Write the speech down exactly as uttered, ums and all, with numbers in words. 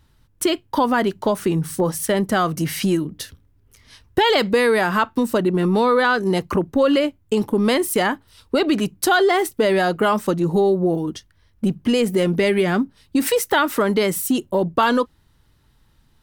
take cover the coffin for center of the field. Pele burial happened for the Memorial Necropole in Cumencia, wey be the tallest burial ground for the whole world. The place dem bury am, you fit stand from there see Urbano